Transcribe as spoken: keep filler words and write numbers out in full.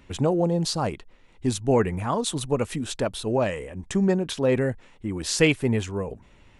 was no one in sight. His boarding house was but a few steps away, and two minutes later he was safe in his room.